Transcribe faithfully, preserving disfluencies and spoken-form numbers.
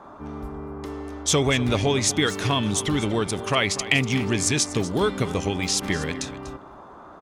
So when the Holy Spirit comes through the words of Christ and you resist the work of the Holy Spirit,